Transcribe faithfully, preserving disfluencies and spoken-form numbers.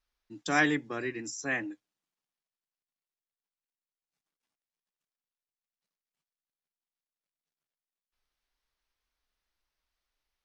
Entirely buried in sand.